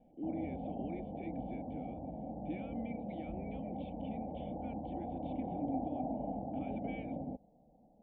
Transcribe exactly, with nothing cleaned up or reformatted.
우리의 소리 스테이크 세트. 대한민국 양념치킨 처갓집에서 치킨 상품권, 갈배